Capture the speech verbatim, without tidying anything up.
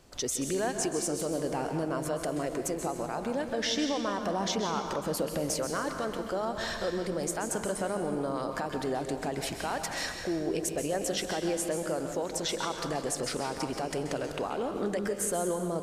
accesibile, sigur sunt zone de, de navetă mai puțin favorabile și vom mai apela și la profesori pensionari, pentru că, în ultima instanță, preferăm un cadru didactic calificat, cu experiență și care este încă în forță și apt de a desfășura activitate intelectuală, decât să luăm